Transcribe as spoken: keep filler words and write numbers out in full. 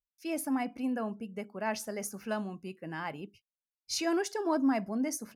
fie să mai prindă un pic de curaj să le suflăm un pic în aripi. Și eu nu știu mod mai bun de suflat